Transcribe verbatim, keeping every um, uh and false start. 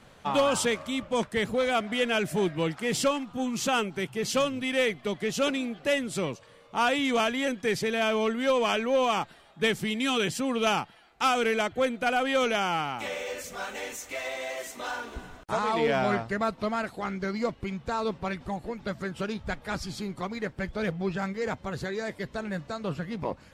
Dos equipos que juegan bien al fútbol, que son punzantes, que son directos, que son intensos. Ahí Valiente se la devolvió, Balboa definió de zurda, abre la cuenta la Viola. Ah, un gol que va a tomar Juan de Dios Pintado para el conjunto defensorista, casi cinco mil espectadores, bullangueras, parcialidades que están alentando a su equipo.